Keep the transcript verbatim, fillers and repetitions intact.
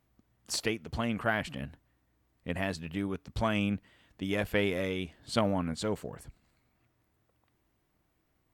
state the plane crashed in. It has to do with the plane, the F A A, so on and so forth.